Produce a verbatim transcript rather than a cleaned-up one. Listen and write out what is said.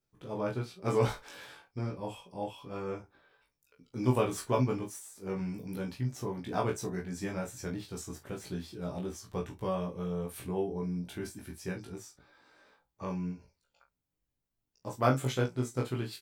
gut arbeitet. Also ne, auch, auch äh, nur weil du Scrum benutzt, ähm, um dein Team zu, die Arbeit zu organisieren, heißt es ja nicht, dass das plötzlich äh, alles super duper äh, flow und höchst effizient ist. Ähm, aus meinem Verständnis natürlich